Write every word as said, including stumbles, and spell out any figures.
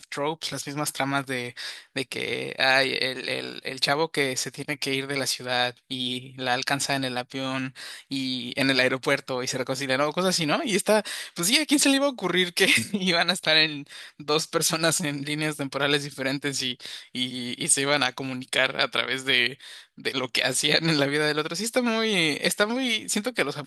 tropes, las mismas tramas de, de que hay el, el, el chavo que se tiene que ir de la ciudad y la alcanza en el avión y en el aeropuerto y se reconcilia, ¿no? Cosas así, ¿no? Y está, pues sí, ¿a quién se le iba a ocurrir que iban a estar en dos personas en líneas temporales diferentes y, y, y se iban a comunicar a través de, de lo que hacían en la vida del otro? Sí, está muy, está muy, siento que los